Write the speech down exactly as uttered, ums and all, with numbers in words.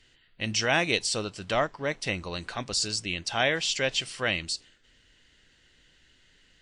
and drag it so that the dark rectangle encompasses the entire stretch of frames.